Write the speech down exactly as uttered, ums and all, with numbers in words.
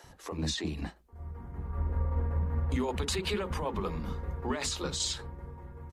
from the scene. Your particular problem, restless,